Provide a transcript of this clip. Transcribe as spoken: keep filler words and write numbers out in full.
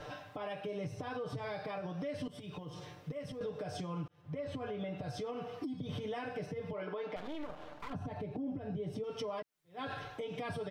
para que el Estado se haga cargo de sus hijos, de su educación, de su alimentación y vigilar que estén por el buen camino hasta que cumplan dieciocho años de edad en caso de